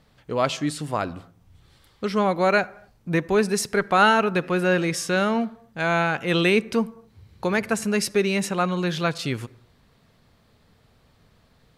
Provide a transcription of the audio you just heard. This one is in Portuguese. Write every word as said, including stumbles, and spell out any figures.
Eu acho isso válido. Ô João, agora, depois desse preparo, depois da eleição, uh, eleito, como é que está sendo a experiência lá no Legislativo?